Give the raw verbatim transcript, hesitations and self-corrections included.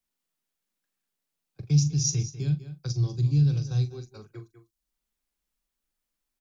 Aquesta séquia es nodria de les aigües del riu.